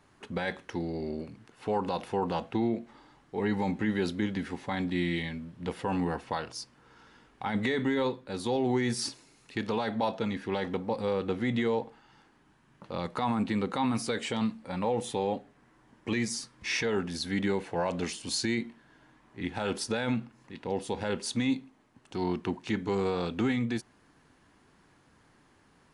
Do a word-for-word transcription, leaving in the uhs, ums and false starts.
back to four point four point two or even previous build if you find the, the firmware files. I'm Gabriel. As always, hit the like button if you like the, uh, the video, uh, comment in the comment section, and also please share this video for others to see. It helps them, it also helps me to, to keep uh, doing this.